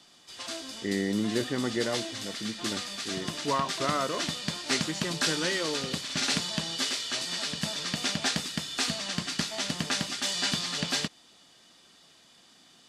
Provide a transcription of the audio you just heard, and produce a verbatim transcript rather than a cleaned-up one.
Eh, en inglés se llama Get Out, la película. Eh. Wow, claro. De Christian Bale o...